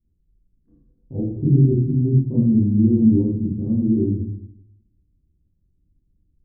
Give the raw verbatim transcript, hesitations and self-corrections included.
Auftritte des Duos fanden in mehreren deutschen Fernseh- und